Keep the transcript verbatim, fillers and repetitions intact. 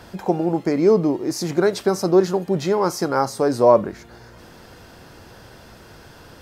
Muito comum no período, esses grandes pensadores não podiam assinar suas obras.